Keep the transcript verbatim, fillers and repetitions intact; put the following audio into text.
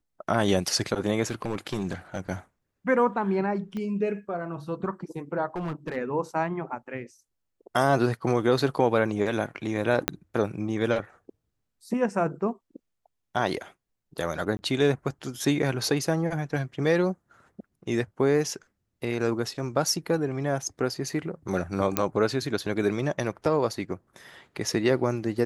Ah, ya, entonces claro, tiene que ser como el kinder acá. Pero también hay kinder para nosotros que siempre va como entre dos años a tres. Ah, entonces como quiero ser como para nivelar, nivelar, perdón, nivelar. Sí, exacto. Ah, ya. Ya, bueno, acá en Chile después tú sigues a los seis años, entras en primero y después eh, la educación básica termina, por así decirlo, bueno, no, no por así decirlo, sino que termina en octavo básico, que sería cuando ya